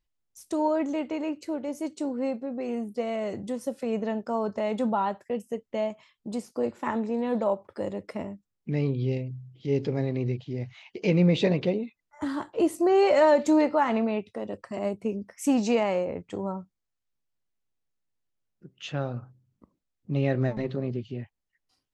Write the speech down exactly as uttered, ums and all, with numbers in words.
Stuart little एक छोटे से चूहे पे बेस्ड है जो सफेद रंग का होता है, जो बात कर सकता है, जिसको एक फैमिली ने अडॉप्ट कर रखा है। नहीं, ये ये तो मैंने नहीं देखी है। एनिमेशन है क्या ये? हाँ, इसमें अ, चूहे को एनिमेट कर रखा है, आई थिंक सीजीआई है चूहा। अच्छा। नहीं यार, मैंने तो नहीं देखी है।